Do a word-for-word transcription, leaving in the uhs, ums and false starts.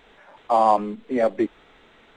Um, you know, be